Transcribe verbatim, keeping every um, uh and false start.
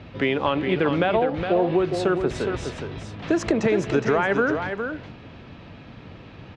on either metal or wood surfaces. This contains the driver,